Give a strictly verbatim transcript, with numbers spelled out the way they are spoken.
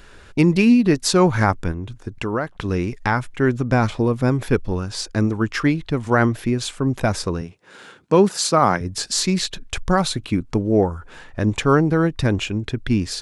Indeed, it so happened that directly after the battle of Amphipolis and the retreat of Ramphius from Thessaly, both sides ceased to prosecute the war and turned their attention to peace.